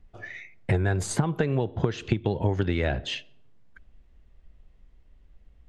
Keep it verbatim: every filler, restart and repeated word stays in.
and then something will push people over the edge.